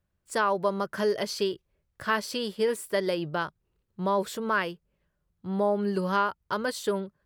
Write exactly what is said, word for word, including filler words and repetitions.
ꯆꯥꯎꯕ ꯃꯈꯜ ꯑꯁꯤ ꯈꯥꯁꯤ ꯍꯤꯜꯁꯇ ꯂꯩꯕ ꯃꯧꯁꯃꯥꯏ, ꯃꯧꯝꯂꯨꯍ ꯑꯃꯁꯨꯡ